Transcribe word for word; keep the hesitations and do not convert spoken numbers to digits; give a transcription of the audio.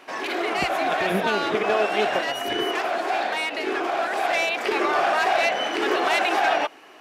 Signal